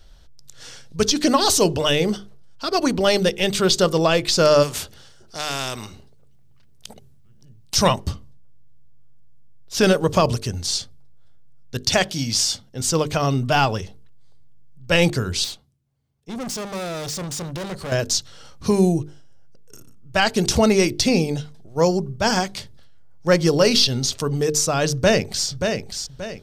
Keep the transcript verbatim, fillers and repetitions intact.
But you can also blame, how about we blame the interest of the likes of um, Trump, Senate Republicans, the techies in Silicon Valley, bankers, even some uh, some some Democrats who back in twenty eighteen rolled back regulations for mid-sized banks, banks, banks.